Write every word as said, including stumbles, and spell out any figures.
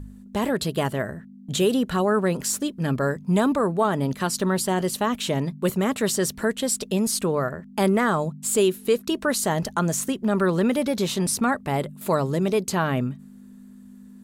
better together. J D Power ranks Sleep Number number one in customer satisfaction with mattresses purchased in-store. And now, save fifty percent on the Sleep Number Limited Edition Smart Bed for a limited time.